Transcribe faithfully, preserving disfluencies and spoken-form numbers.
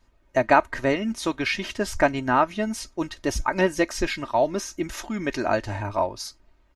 Er gab Quellen zur Geschichte Skandinaviens und des angelsächsischen Raumes im Frühmittelalter heraus.